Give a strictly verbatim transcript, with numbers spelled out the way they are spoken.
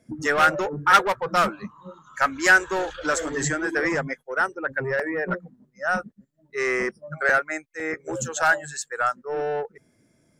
llevando agua potable, cambiando las condiciones de vida, mejorando la calidad de vida de la comunidad. Eh, realmente muchos años esperando